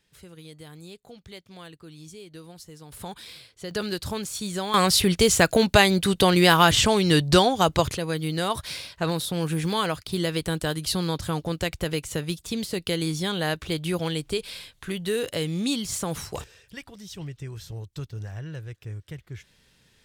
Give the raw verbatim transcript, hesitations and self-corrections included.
février dernier, complètement alcoolisé et devant ses enfants. Cet homme de trente-six ans a insulté sa compagne tout en lui arrachant une dent, rapporte La Voix du Nord. Avant son jugement, alors qu'il avait interdiction d'entrer en contact avec sa victime, ce Calaisien l'a appelé durant l'été plus de mille cent fois. Les conditions météo sont automnales avec quelques...